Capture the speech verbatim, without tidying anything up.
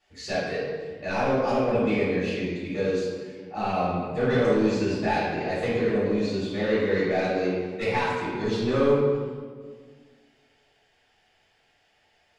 accept it. And I don't, I don't want to be in their shoes because um, they're going to lose this badly. I think they're going to lose this very, very badly. They have to. There's no